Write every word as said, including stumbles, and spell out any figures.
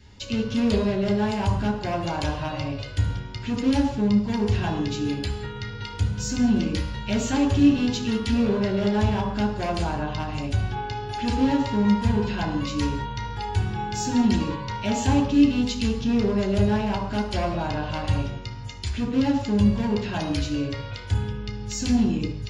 ए के O L L I आपका call आ रहा है, कृपया फोन को उठा लीजिए। सुनिए, एस आई के एच ए के ओ एल एल आई आपका कॉल आ रहा है, कृपया फोन को उठा लीजिए। सुनिए, एस आई के एच ए के ओ एल एल आई आपका कॉल आ रहा है, कृपया फोन को उठा लीजिए। सुनिए।